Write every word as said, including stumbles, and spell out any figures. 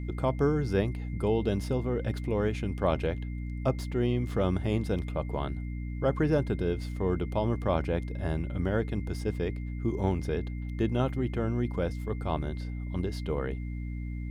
The copper, zinc, gold and silver exploration project upstream from Haines and Klokwan. Representatives for the Palmer Project and American Pacific, who owns it, did not return requests for comment on this story.